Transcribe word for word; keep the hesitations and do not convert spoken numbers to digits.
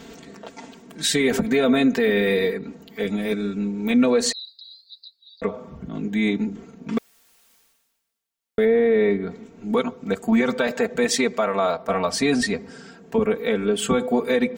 Sí, efectivamente, en el mil novecientos fue, bueno, descubierta esta especie para la, para la ciencia por el sueco Erik